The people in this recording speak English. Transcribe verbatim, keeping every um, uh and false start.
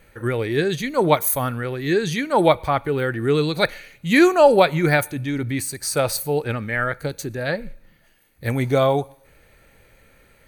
it really is. You know what fun really is. You know what popularity really looks like. You know what you have to do to be successful in America today. And we go,